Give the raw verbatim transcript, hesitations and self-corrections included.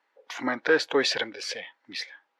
В момента е сто и седемдесет, мисля.